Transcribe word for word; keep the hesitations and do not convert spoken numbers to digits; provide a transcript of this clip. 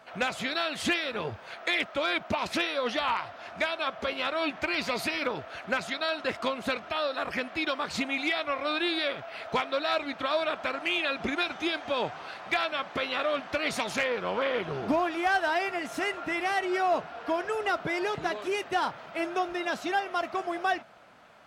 Nacional cero, esto es paseo ya, gana Peñarol tres a cero, Nacional desconcertado, el argentino Maximiliano Rodríguez, cuando el árbitro ahora termina el primer tiempo, gana Peñarol tres a cero, Velu. Goleada en el Centenario, con una pelota quieta, en donde Nacional marcó muy mal.